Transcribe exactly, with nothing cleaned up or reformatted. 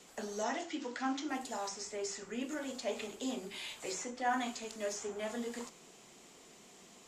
A lot of people come to my classes, they're cerebrally taken in, they sit down and take notes, they never look at